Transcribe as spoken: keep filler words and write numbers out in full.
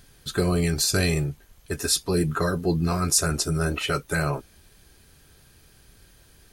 was going insane. It displayed garbled nonsense and then shut down.